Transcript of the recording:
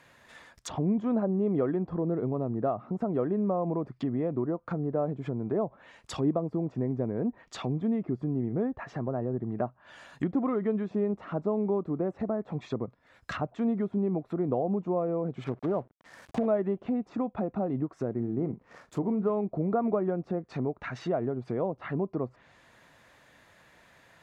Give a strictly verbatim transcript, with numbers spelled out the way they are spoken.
정준하님 열린 토론을 응원합니다. 항상 열린 마음으로 듣기 위해 노력합니다 해주셨는데요. 저희 방송 진행자는 정준희 교수님임을 다시 한번 알려드립니다. 유튜브로 의견 주신 자전거 두 대 세발 청취자분, 갓준희 교수님 목소리 너무 좋아요 해주셨고요. 콩아이디 케이 칠오팔팔이육사일님, 조금 전 공감 관련 책 제목 다시 알려주세요. 잘못 들었어요.